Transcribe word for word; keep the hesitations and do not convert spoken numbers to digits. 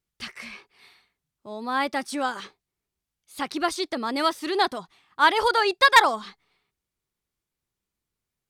ったく、お前たちは先走った真似はするなとあれほど言っただろう。